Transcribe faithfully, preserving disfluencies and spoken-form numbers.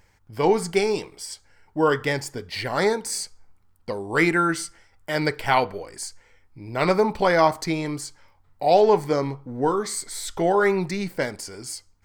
Those games were against the Giants, the Raiders, and the Cowboys. None of them playoff teams. All of them worse scoring defenses.